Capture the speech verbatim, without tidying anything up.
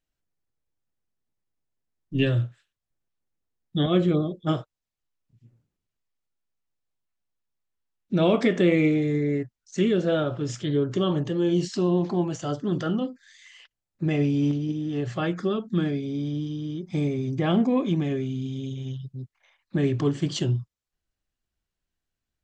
Ya. No, yo, ah, no, que te, sí, o sea, pues que yo últimamente me he visto, como me estabas preguntando, me vi eh, Fight Club, me vi eh, Django y me vi, me vi Pulp Fiction.